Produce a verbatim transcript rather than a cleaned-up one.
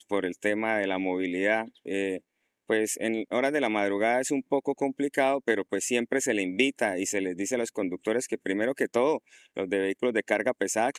por el tema de la movilidad. Eh, pues en horas de la madrugada es un poco complicado, pero pues siempre se le invita y se les dice a los conductores que primero que todo los de vehículos de carga pesada